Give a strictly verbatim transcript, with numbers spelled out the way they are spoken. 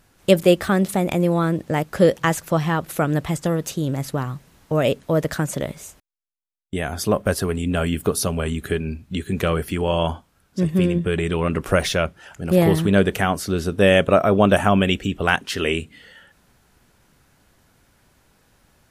If they can't find anyone, like could ask for help from the pastoral team as well, or or the counselors. Yeah, it's a lot better when you know you've got somewhere you can you can go if you are say, mm-hmm. feeling bullied or under pressure. I mean, of yeah. course, we know the counsellors are there, but I, I wonder how many people actually